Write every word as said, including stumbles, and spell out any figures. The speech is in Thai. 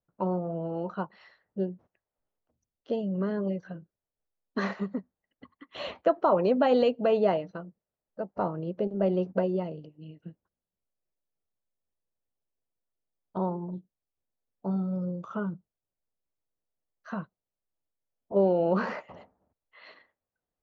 อ๋อ ค่ะ อืม เก่งมากเลยค่ะ กระเป๋านี้ใบเล็กใบใหญ่คะ? กระเป๋านี้เป็นใบเล็กใบใหญ่ หรือไงคะ? อ๋อ อ๋อ ค่ะ ค่ะ โอ้